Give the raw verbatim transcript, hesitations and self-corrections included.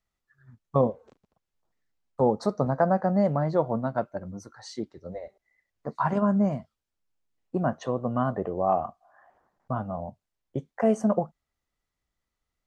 そう、そう、ちょっとなかなかね、前情報なかったら難しいけどね。でもあれはね、今ちょうどマーベルは、まあ、あの、一回その、お